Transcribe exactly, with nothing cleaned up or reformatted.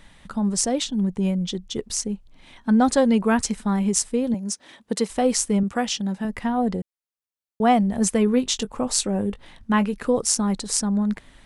conversation with the injured gypsy, and not only gratify his feelings, but efface the impression of her cowardice. When, as they reached a crossroad, Maggie caught sight of someone